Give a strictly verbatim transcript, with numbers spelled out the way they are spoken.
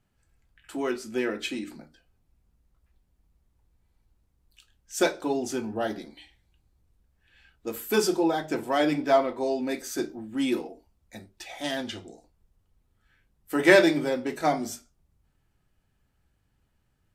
towards their achievement. Set goals in writing. The physical act of writing down a goal makes it real and tangible. Forgetting then becomes